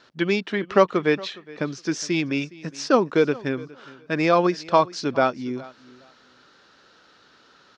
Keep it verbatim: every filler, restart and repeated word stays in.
Dmitri Prokofitch comes to see me. It's so good of him, and he always talks about you.